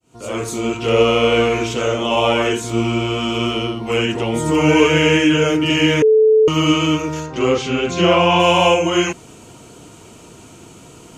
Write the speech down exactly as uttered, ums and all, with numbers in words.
在此真神爱子，为众罪人的死，这是教为